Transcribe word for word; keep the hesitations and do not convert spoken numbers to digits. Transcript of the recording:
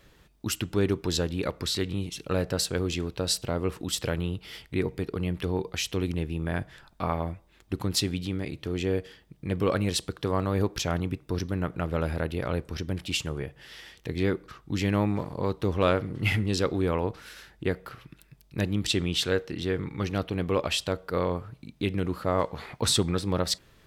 Ustupuje do pozadí a poslední léta svého života strávil v ústraní, kdy opět o něm toho až tolik nevíme a dokonce vidíme i to, že nebylo ani respektováno jeho přání být pohřben na, na Velehradě, ale je pohřben v Tišnově. Takže už jenom tohle mě, mě zaujalo, jak nad ním přemýšlet, že možná to nebylo až tak jednoduchá osobnost moravská.